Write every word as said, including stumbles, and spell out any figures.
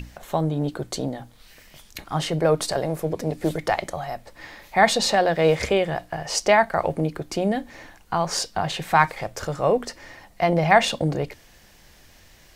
van die nicotine. Als je blootstelling bijvoorbeeld in de puberteit al hebt. Hersencellen reageren uh, sterker op nicotine als als je vaker hebt gerookt. En de hersenontwikkeling